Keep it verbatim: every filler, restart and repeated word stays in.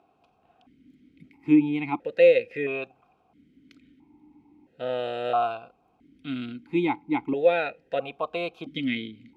คืออย่างนี้นะครับโปเต้คือเอ่ออืมคืออยากอยากรู้ว่าตอนนี้โปเต้คิดยังไง